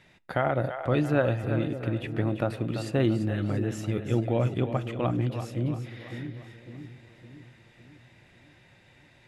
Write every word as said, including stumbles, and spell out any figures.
Cara, pois é, eu ia- queria te perguntar sobre isso aí, né? Mas assim, eu, eu gosto, eu particularmente assim,